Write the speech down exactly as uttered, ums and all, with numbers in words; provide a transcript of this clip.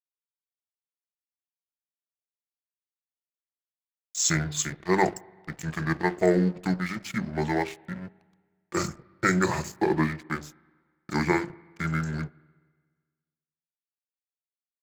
Sim, sim. Não, não, tem que entender pra qual o teu objetivo, mas eu acho que é é engraçado a gente pensar. Eu já queimei muito